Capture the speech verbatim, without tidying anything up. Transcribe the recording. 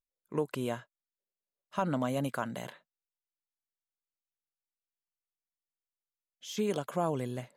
Lukija Hanna-Maija Nikander. Sheila Crowleylle